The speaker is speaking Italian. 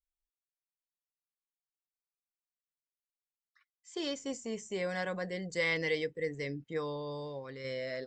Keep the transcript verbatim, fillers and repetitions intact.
Sì, sì, sì, sì, è una roba del genere. Io per esempio ho le,